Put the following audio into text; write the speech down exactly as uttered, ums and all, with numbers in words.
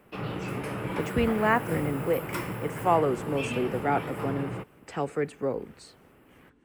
Between Lathern and Wick, it follows mostly the route of one of Telford's roads.